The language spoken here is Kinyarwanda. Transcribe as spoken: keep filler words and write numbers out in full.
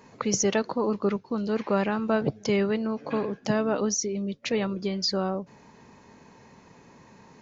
kwizera ko urwo rukundo rwaramba bitewe n'uko utaba uzi imico ya mugenzi wawe